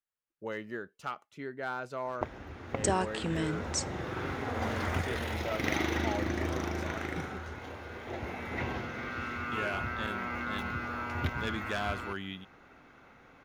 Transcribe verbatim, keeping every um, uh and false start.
where your top tier guys are. Document. Yeah, and and maybe guys where you